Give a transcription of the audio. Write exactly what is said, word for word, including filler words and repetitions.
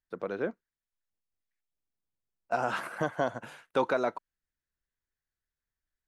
¿Te parece? Ah, toca la